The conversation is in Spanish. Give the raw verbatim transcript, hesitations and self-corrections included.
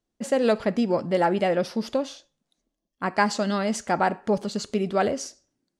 ser el objetivo de la vida de los justos? ¿Acaso no es cavar pozos espirituales?